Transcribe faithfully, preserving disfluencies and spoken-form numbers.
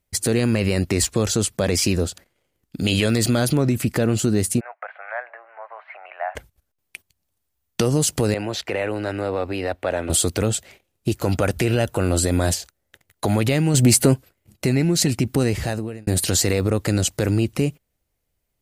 historia mediante esfuerzos parecidos. Millones más modificaron su destino personal de un modo similar. Todos podemos crear una nueva vida para nosotros y compartirla con los demás. Como ya hemos visto, tenemos el tipo de hardware en nuestro cerebro que nos permite